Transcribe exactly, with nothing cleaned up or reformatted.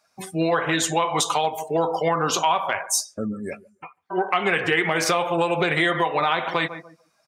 for his what was called four corners offense. Yeah. I'm going to date myself a little bit here, but when I played